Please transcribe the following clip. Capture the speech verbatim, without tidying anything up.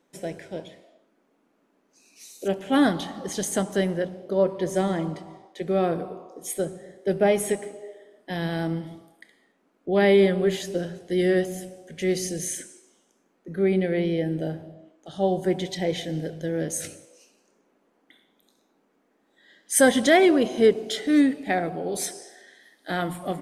as they could. But a plant is just something that God designed to grow. It's the, the basic um, way in which the, the earth produces the greenery and the, the whole vegetation that there is. So today we heard two parables um, of